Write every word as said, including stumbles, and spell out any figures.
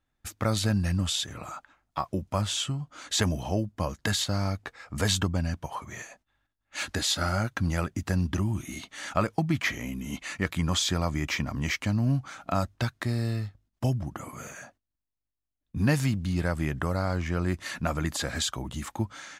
v Praze nenosila a u pasu se mu houpal tesák ve zdobené pochvě. Tesák měl i ten druhý, ale obyčejný, jaký nosila většina měšťanů a také pobudové. Nevybíravě doráželi na velice hezkou dívku,